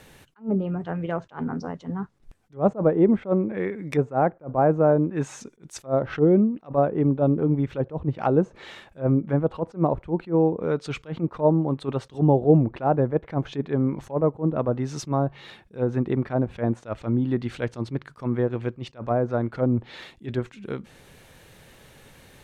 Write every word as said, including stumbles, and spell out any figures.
angenehmer dann wieder auf der anderen Seite, ne? Du hast aber eben schon äh, gesagt, dabei sein ist zwar schön, aber eben dann irgendwie vielleicht auch nicht alles. Ähm, wenn wir trotzdem mal auf Tokio äh, zu sprechen kommen und so das Drumherum, klar, der Wettkampf steht im Vordergrund, aber dieses Mal äh, sind eben keine Fans da. Familie, die vielleicht sonst mitgekommen wäre, wird nicht dabei sein können. Ihr dürft... Äh,